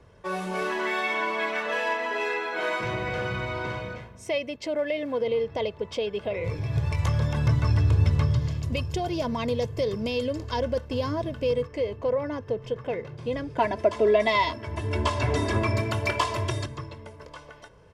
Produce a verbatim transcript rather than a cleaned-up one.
செய்திச் சுருளில் முதலில் தலைப்புச் செய்திகள். விக்டோரியா மாநிலத்தில் மேலும் அறுபத்தி ஆறு பேருக்கு கொரோனா தொற்றுக்கள் இனம் காணப்பட்டுள்ளன.